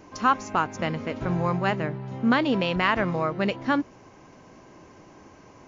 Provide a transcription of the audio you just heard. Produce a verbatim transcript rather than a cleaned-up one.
Top spots benefit from warm weather. Money may matter more when it comes